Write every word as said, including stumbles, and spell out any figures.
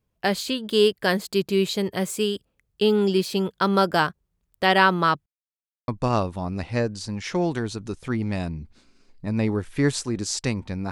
ꯑꯁꯤꯒꯤ ꯀꯟꯁꯇꯤꯇ꯭ꯌꯨꯁꯟ ꯑꯁꯤ ꯏꯪ ꯂꯤꯁꯤꯡ ꯑꯃꯒ ꯇꯔꯥꯃꯥꯄꯜ above on the heads and shoulders of the three men, and they were fiercely distinct in the